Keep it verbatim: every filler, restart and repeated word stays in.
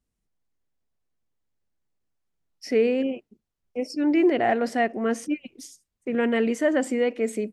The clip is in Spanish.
Sí, es un dineral, o sea, como así, si lo analizas así de que si